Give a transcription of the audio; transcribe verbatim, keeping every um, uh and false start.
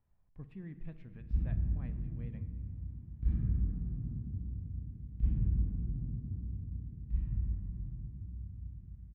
Porfiri Petrovich sat quietly waiting.